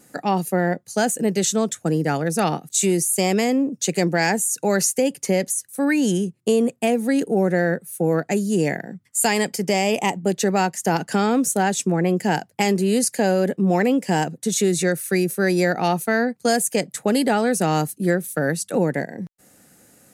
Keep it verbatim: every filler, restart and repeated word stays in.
offer plus an additional twenty dollars off. Choose salmon, chicken breasts, or steak tips free in every order for a year. Sign up today at butcherbox.com slash morningcup and use code morningcup to choose your free for a year offer, plus get twenty dollars off your first order.